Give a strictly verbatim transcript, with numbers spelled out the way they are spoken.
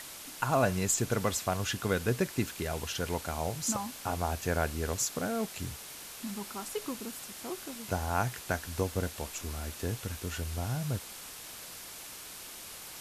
Ale nie ste trebárs fanúšikovia detektívky alebo Sherlocka Holmesa no. a máte radi rozprávky. Nebo klasiku proste celkovo. Tak, tak dobre počúvajte, pretože máme